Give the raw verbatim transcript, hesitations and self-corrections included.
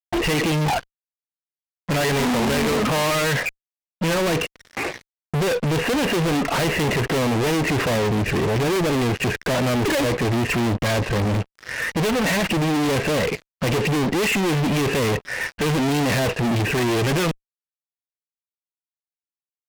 taking, we're not going to use a Lego car. You know, like, the, the cynicism, I think, has gone way too far with E three. Like, everybody has just gotten on the spectrum of E three is bad thing. It doesn't have to be E S A. Like, if your issue is the E S A, doesn't mean it has to be E three. If it doesn't